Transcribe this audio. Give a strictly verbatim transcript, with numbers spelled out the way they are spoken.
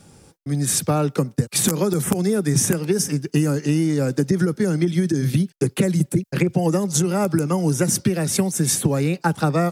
municipale comme telle, qui sera de fournir des services et, et, et de développer un milieu de vie de qualité répondant durablement aux aspirations de ses citoyens à travers